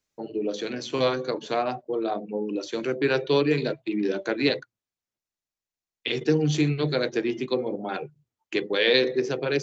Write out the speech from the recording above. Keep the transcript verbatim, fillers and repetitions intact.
ondulaciones suaves causadas por la modulación respiratoria y la actividad cardíaca. Este es un signo característico normal, que puede desaparecer